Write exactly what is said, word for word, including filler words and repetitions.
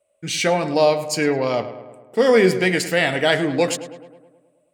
Just showing love to uh, clearly his biggest fan, a guy who looks